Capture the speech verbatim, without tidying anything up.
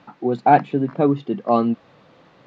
was actually posted on